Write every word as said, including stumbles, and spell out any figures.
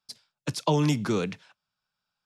It's only good.